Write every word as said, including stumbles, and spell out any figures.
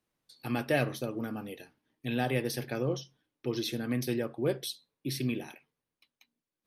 Amateurs d'alguna manera, en l'àrea de cercadors, posicionaments de lloc webs i similar.